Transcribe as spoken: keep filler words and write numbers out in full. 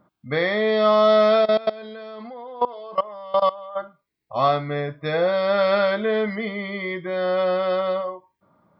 بالمراد عم تلميذه